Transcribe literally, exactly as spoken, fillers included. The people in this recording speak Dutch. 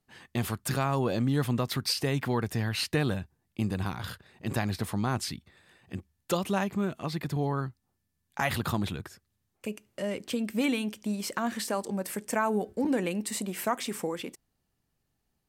en vertrouwen en meer van dat soort steekwoorden te herstellen in Den Haag en tijdens de formatie. En dat lijkt me, als ik het hoor, eigenlijk gewoon mislukt. Kijk, uh, Cenk Willink die is aangesteld om het vertrouwen onderling tussen die fractievoorzitters